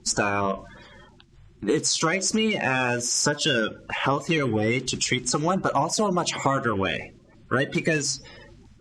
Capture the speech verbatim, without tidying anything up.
style, it strikes me as such a healthier way to treat someone, but also a much harder way, right? Because